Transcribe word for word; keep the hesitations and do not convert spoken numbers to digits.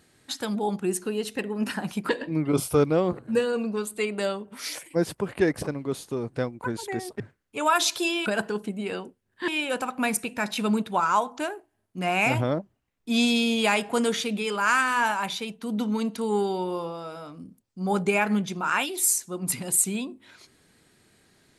Acho tão bom, por isso que eu ia te perguntar aqui. Não gostou, não? Não, não gostei, não. Mas por que que você não gostou? Tem alguma coisa específica? Eu acho que. Qual era a tua opinião? E eu tava com uma expectativa muito alta, né? Aham. E aí, quando eu cheguei lá, achei tudo muito moderno demais, vamos dizer assim.